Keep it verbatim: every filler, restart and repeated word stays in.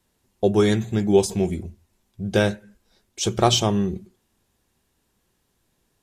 "Obojętny głos mówił: „De, przepraszam..."